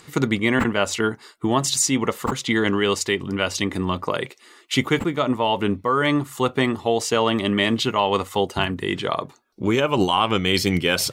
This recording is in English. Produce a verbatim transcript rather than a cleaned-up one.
For the beginner investor who wants to see what a first year in real estate investing can look like, she quickly got involved in burring, flipping, wholesaling, and managed it all with a full-time day job. We have a lot of amazing guests